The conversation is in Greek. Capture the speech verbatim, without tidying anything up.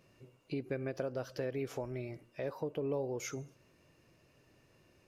είπε με τρανταχτερή φωνή, έχω το λόγο σου.